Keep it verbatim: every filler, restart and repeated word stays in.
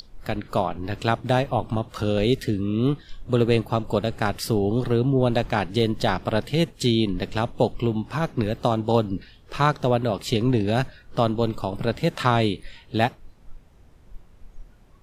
กันก่อนนะครับได้ออกมาเผยถึงบริเวณความกดอากาศสูงหรือมวลอากาศเย็นจากประเทศจีนนะครับปกคลุมภาคเหนือตอนบนภาคตะวันออกเฉียงเหนือตอนบนของประเทศไทยและ